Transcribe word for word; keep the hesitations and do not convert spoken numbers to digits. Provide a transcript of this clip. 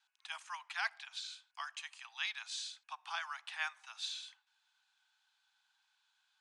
Diphrocactus, articulatus, papyracanthus.